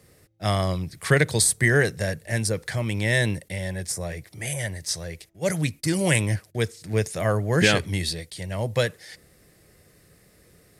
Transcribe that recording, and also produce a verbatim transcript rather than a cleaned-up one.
um, critical spirit that ends up coming in, and it's like, man, it's like, what are we doing with, with our worship yeah. music, you know? But